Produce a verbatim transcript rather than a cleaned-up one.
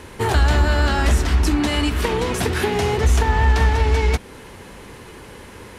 Too many things to criticize.